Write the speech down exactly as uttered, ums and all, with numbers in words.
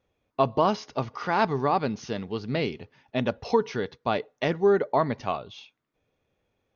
A bust of Crabb Robinson was made, and a portrait by Edward Armitage.